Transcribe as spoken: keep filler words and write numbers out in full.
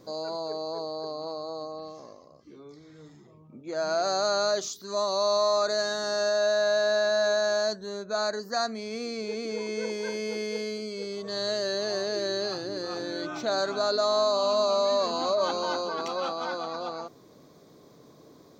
گشت وارد بر زمین کربلا